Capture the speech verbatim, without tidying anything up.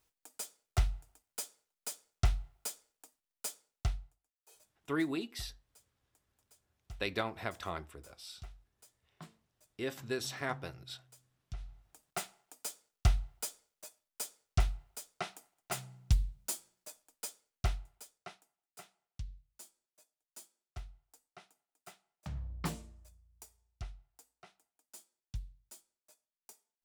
Three weeks? They don't have time for this. If this happens,